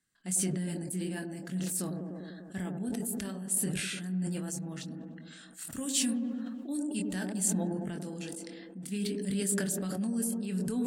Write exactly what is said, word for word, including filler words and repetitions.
Оседая на деревянное крыльцо, работать стало совершенно невозможным. Впрочем, он и так не смог бы продолжить. Дверь резко распахнулась, и в дом